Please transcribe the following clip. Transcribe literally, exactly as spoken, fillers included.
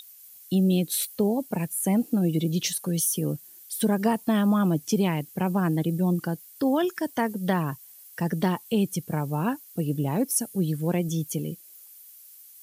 имеет стопроцентную юридическую силу. Суррогатная мама теряет права на ребенка только тогда, когда эти права появляются у его родителей.